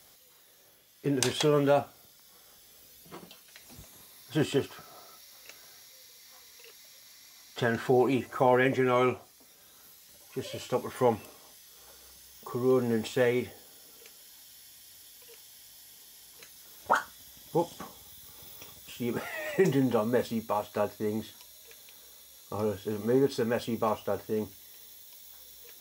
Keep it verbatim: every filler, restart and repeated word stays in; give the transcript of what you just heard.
into the cylinder. This is just ten forty car engine oil, just to stop it from corroding inside. Whoop. See, engines are messy bastard things. Or maybe it's a messy bastard thing.